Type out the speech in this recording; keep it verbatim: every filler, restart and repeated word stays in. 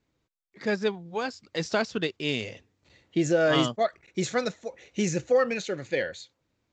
Because it was, it starts with an N. He's uh, um, he's part, he's from the, he's the foreign minister of affairs.